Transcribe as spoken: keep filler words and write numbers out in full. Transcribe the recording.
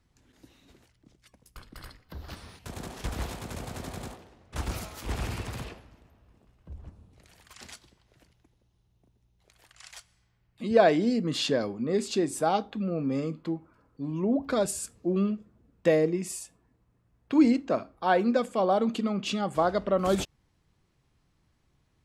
E aí, Michel, neste exato momento, Lucas um Teles tuita. Ainda falaram que não tinha vaga para nós.